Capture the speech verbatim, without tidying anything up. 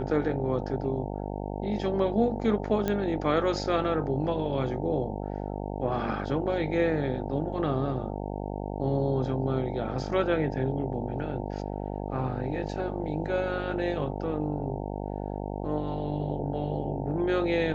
유달된 것 같아도 이 정말 호흡기로 퍼지는 이 바이러스 하나를 못 막아가지고 와 정말 이게 너무나 어 정말 이게 아수라장이 되는 걸 보면은 아 이게 참 인간의 어떤 어 뭐 문명의